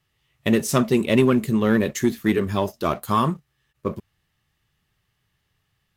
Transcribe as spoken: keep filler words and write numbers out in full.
and it's something anyone can learn at truth freedom health dot com.